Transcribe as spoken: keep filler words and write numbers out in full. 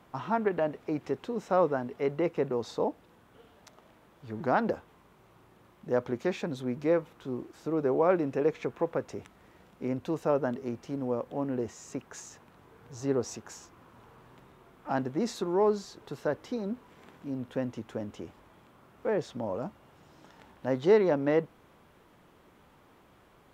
one hundred eighty-two thousand a decade or so. Uganda, the applications we gave to, through the World Intellectual Property in two thousand eighteen were only six hundred six. And this rose to thirteen in twenty twenty. Very small. Huh? Nigeria made